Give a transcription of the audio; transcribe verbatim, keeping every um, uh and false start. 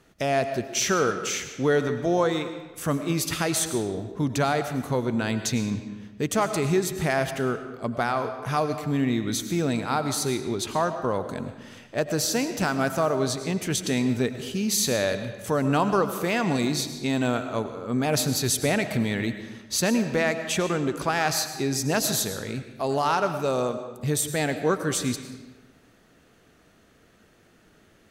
at the church where the boy from East High School who died from COVID nineteen, they talked to his pastor about how the community was feeling. Obviously, it was heartbroken. At the same time, I thought it was interesting that he said, for a number of families in a, a, a Madison's Hispanic community, sending back children to class is necessary. A lot of the Hispanic workers he